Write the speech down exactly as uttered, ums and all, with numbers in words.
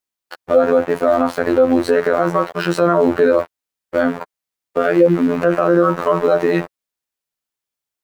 فلا تؤثر على نفسك إذا مذاكرة عايز بقى تخش ثانوي وكده بقى فاهم. فهي من تالتة إعدادي وأنت خلاص بدأت إيه